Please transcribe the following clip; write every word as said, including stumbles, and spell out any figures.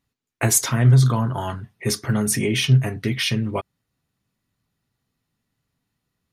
As time has gone on, his pronunciation and diction while